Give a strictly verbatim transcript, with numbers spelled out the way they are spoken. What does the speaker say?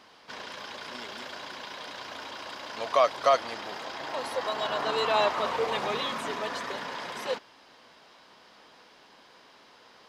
Ну как, как-нибудь? Особо, наверное, довіряю патрульній поліції, бачите.